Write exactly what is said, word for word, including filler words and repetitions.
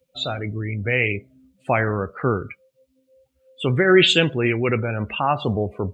side of Green Bay, fire occurred. So very simply, it would have been impossible for